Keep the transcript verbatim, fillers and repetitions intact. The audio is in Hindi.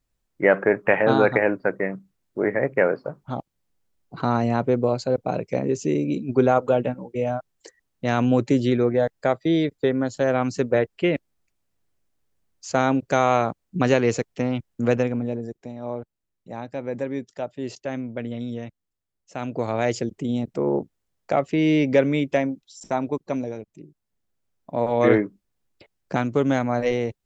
या फिर हाँ टहल हाँ टहल सके, कोई है क्या वैसा? हाँ। हाँ यहाँ पे बहुत सारे पार्क हैं, जैसे कि गुलाब गार्डन हो गया, यहाँ मोती झील हो गया, काफी फेमस है। आराम से बैठ के शाम का मजा ले सकते हैं, वेदर का मजा ले सकते हैं। और यहाँ का वेदर भी काफी इस टाइम बढ़िया ही है। शाम को हवाएं चलती हैं तो काफी गर्मी टाइम शाम को कम लगा करती है। और कि कानपुर में हमारे